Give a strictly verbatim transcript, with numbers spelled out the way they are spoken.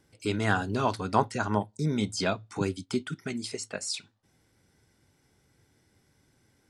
émet un ordre d'enterrement immédiat pour éviter toute manifestation.